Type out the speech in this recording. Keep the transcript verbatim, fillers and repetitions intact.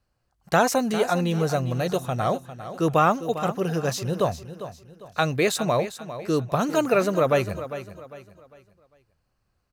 दासान्दि आंनि मोजां मोन्नाय दखानाव गोबां अफारफोर होगासिनो दं। आं बे समाव गोबां गानग्रा-जोमग्रा बायगोन।